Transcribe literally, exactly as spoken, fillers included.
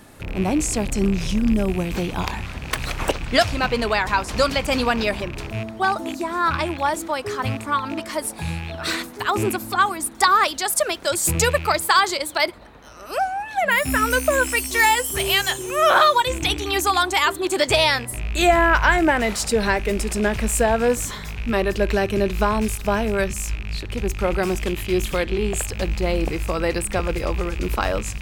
And I'm certain you know where they are. Lock him up in the warehouse. Don't let anyone near him. Well, yeah, I was boycotting prom because uh, thousands of flowers die just to make those stupid corsages, but... Uh, and I found the perfect dress, and uh, what is taking you so long to ask me to the dance? Yeah, I managed to hack into Tanaka's servers. Made it look like an advanced virus. Should keep his programmers confused for at least a day before they discover the overwritten files.